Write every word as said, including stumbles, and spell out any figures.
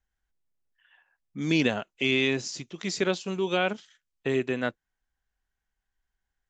Mira, eh, si tú quisieras un lugar eh, de